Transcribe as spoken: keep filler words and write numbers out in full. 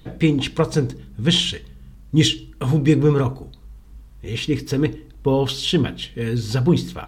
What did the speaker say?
pięć procent wyższy niż w ubiegłym roku. Jeśli chcemy powstrzymać zabójstwa